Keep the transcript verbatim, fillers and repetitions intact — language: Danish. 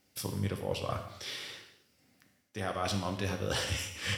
for midterforsvar. Det har bare som om, det har været